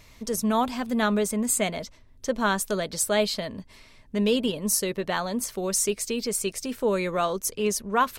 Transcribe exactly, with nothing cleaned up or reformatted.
does not have the numbers in the Senate to pass the legislation. The median super balance for sixty to sixty-four-year-olds is roughly